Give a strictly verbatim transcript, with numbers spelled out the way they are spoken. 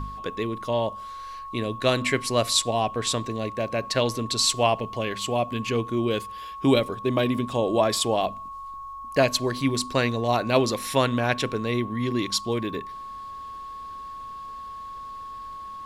But they would call, you know, gun trips left swap or something like that. That tells them to swap a player, swap Njoku with whoever. They might even call it Y swap. That's where he was playing a lot, and that was a fun matchup, and they really exploited it.